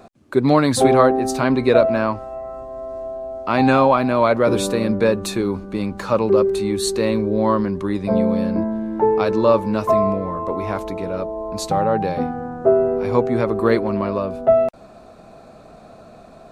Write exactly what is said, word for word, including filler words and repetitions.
Good morning, sweetheart. It's time to get up now. I know, I know, I'd rather stay in bed too, being cuddled up to you, staying warm and breathing you in. I'd love nothing more, but we have to get up and start our day. I hope you have a great one, my love.